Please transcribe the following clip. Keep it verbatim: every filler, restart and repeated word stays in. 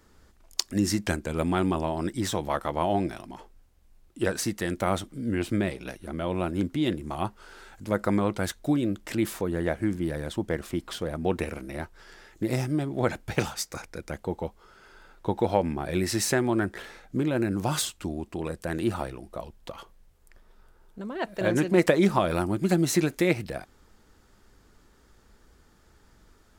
niin sitten tällä maailmalla on iso vakava ongelma. Ja sitten taas myös meille. Ja me ollaan niin pieni maa, että vaikka me oltaisiin kuin kliffoja ja hyviä ja superfiksoja, moderneja, niin eihän me voida pelastaa tätä koko, koko hommaa. Eli siis semmoinen, millainen vastuu tulee tämän ihailun kautta. No mä ajattelen Nyt sen... meitä ihaillaan, mutta mitä me sille tehdään?